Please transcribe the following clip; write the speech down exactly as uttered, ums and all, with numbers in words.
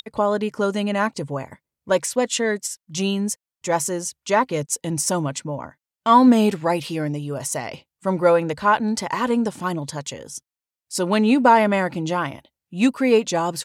high-quality clothing and activewear, like sweatshirts, jeans, dresses, jackets, and so much more. All made right here in the U S A, from growing the cotton to adding the final touches. So when you buy American Giant, you create jobs